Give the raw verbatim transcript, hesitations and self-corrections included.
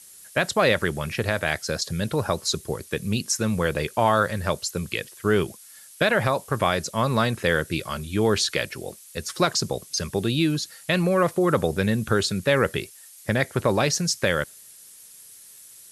That's why everyone should have access to mental health support that meets them where they are and helps them get through. BetterHelp provides online therapy on your schedule. It's flexible, simple to use, and more affordable than in-person therapy. Connect with a licensed therapist